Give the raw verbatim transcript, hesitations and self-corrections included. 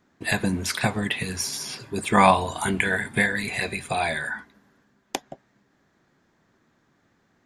Evans covered his withdrawal under very heavy fire.